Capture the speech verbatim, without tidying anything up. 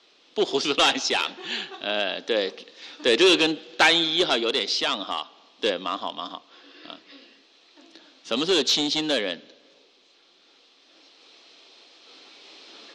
不胡思乱想。呃，对，对，这个跟单一哈有点像哈，对，蛮好蛮好啊。什么是个清心的人？